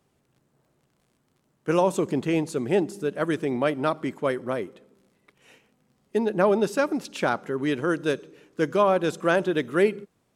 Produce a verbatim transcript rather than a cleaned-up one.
But it also contains some hints that everything might not be quite right. In the, now, in the seventh chapter, we had heard that, that God has granted a great